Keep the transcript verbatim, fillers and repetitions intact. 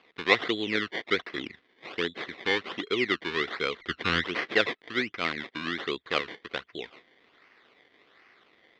The Russian woman quickly said she thought she owed it to herself to charge us just three times the usual price for that work.